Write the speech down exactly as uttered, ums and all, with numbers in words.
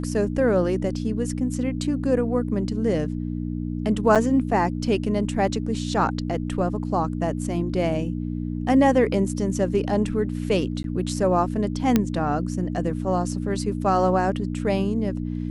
so thoroughly that he was considered too good a workman to live, and was in fact taken and tragically shot at twelve o'clock that same day, another instance of the untoward fate which so often attends dogs and other philosophers who follow out a train of